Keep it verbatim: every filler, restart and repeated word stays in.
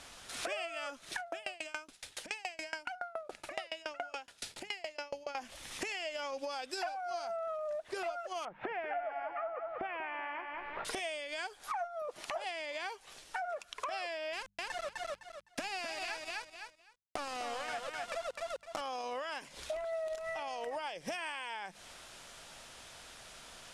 Here you go. Here you go. Here you go. Here you go, boy. Here you go, boy. Here you go, boy. Good boy. Good boy. Here you go. Here you go. Here you go. Here you go. Here you go. All right. All right. All right. Ha.